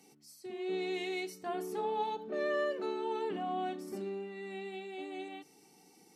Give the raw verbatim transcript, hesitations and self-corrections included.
siis tal saab mäng alal siis.